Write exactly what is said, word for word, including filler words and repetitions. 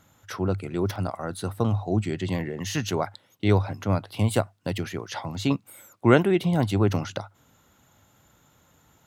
除了给刘畅的儿子封侯爵这件人事之外，也有很重要的天象，那就是有长辛。古人对于天象极为重视的。